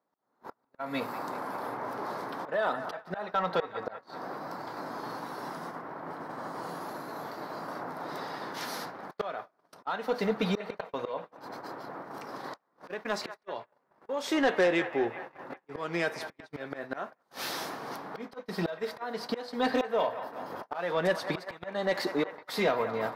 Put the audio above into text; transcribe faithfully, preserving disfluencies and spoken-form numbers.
Αμήν. Ωραία. Και απ' την άλλη κάνω το ίδιο, εντάξει. Τώρα, αν η φωτεινή πηγή έρχεται από εδώ, πρέπει να σκεφτώ πώς είναι περίπου η γωνία της πηγής με εμένα. Πείτε ότι δηλαδή φτάνει σχέση μέχρι εδώ. Άρα η γωνία της πηγής και εμένα είναι οξία γωνία.